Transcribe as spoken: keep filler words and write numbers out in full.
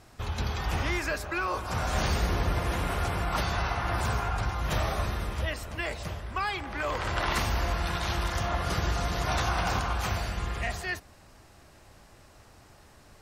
Dieses Blut ist nicht mein Blut. Es ist